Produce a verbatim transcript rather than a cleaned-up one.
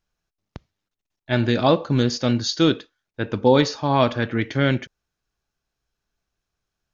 And the alchemist understood that the boy's heart had returned to him.